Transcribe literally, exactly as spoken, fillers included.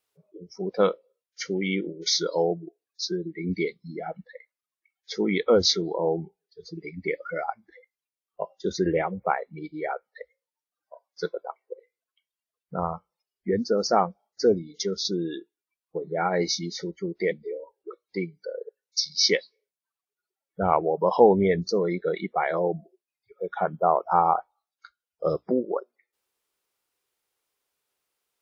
伏特除以五十欧姆是 零点一安培，除以二十五欧姆就是 零点二安培，哦，就是两百毫安培，哦，这个档位。那原则上这里就是混压 I C 输出电流稳定的极限。那我们后面做一个一百欧姆，你会看到它呃不稳。